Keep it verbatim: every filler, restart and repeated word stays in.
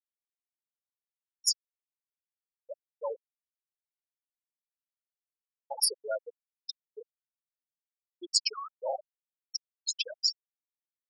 It's John Dalton. His chest.